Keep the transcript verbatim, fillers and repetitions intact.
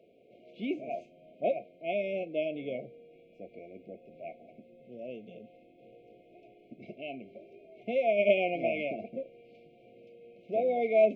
Jesus. Oh, and down you go. It's okay, they broke the back one. Yeah, they did. and the back. Yeah, and the back out. Don't worry, guys.